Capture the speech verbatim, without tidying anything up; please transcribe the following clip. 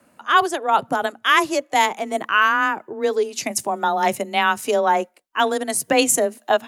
I was at rock bottom. I hit that, and then I really transformed my life. And now I feel like I live in a space of of